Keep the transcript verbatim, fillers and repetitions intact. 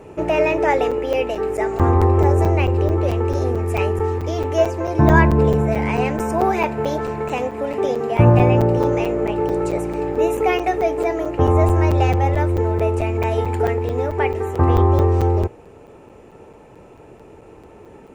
Talent Olympiad exam on twenty nineteen twenty in science. It gives me lot pleasure. I am so happy, thankful to Indian Talent team and my teachers. This kind of exam increases my level of knowledge and I will continue participating